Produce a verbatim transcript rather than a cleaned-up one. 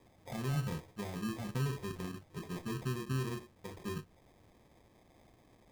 However, while rehabilitating, it was later revealed that he